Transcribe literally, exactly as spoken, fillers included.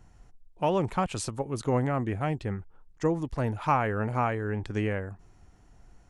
all unconscious of what was going on behind him, drove the plane higher and higher into the air.